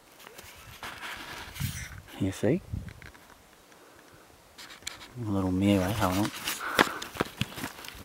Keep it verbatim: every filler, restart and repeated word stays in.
You see? A little mirror, hold on.